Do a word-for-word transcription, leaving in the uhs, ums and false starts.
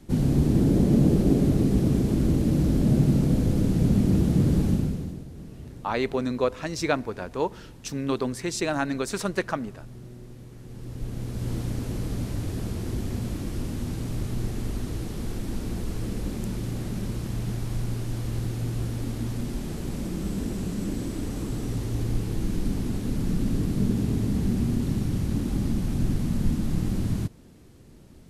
아이 보는 것 한 시간보다도 중노동 세 시간 하는 것을 선택합니다.